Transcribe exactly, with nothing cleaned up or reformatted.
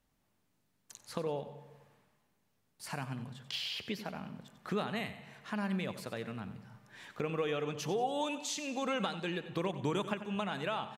서로 사랑하는 거죠. 깊이 사랑하는 거죠. 그 안에 하나님의 역사가 일어납니다. 그러므로 여러분, 좋은 친구를 만들도록 노력할 뿐만 아니라